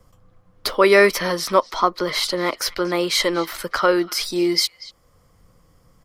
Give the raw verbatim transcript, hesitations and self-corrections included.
Toyota has not published an explanation of the codes used.